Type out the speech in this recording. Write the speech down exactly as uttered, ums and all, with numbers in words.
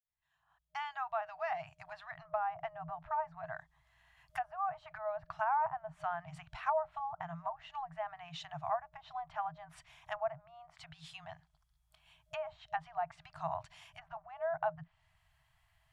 And oh, by the way, it was written by a Nobel Prize winner. Kazuo Ishiguro's Clara and the Sun is a powerful and emotional examination of artificial intelligence and what it means to be human. Ish, as he likes to be called, is the winner of the